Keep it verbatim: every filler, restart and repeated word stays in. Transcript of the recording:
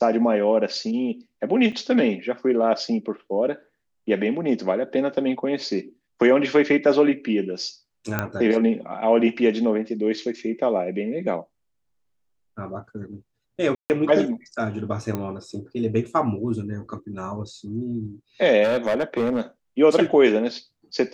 estádio maior, assim. É bonito também. Já fui lá, assim, por fora. E é bem bonito. Vale a pena também conhecer. Foi onde foi feita as Olimpíadas. Ah, tá. Teve a Olimpíada de noventa e dois foi feita lá. É bem legal. Ah, bacana. É, eu queria muito Mas... o estádio do Barcelona, assim, porque ele é bem famoso, né? O Camp Nou, assim. É, vale a pena. E outra Sim. coisa, né? Você